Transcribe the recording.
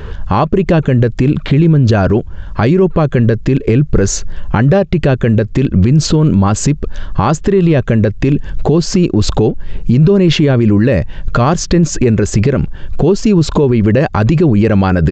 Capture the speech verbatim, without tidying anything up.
Africa கண்டத்தில் Kilimanjaro, ஐரோப்பா கண்டத்தில் Elbrus, Antarctica கண்டத்தில் வின்சோன் மாசிப், ஆஸ்திரேலியா கண்டத்தில் கோசி-உஸ்கோ, இந்தோனேஷியாவில் உள்ள கார்ஸ்டென்ஸ் என்ற சிகரம் கோசி-உஸ்கோவை விட அதிக உயரமானது.